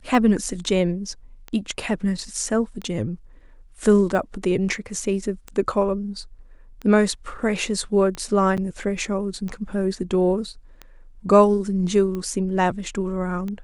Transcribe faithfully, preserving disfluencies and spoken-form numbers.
cabinets of gems, each cabinet itself a gem, filled up with the intricacies of the columns. The most precious woods line the thresholds and compose the doors. Gold and jewels seem lavished all around.